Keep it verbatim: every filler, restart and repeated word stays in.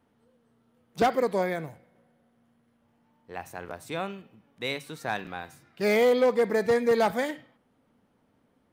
Ya, pero todavía no. La salvación de sus almas. ¿Qué es lo que pretende la fe?